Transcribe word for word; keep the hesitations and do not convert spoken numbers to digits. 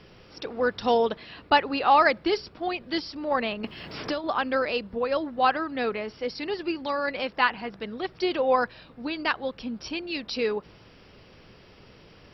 we're told, but we are at this point this morning still under a boil water notice. As soon as we learn if that has been lifted or when that will continue to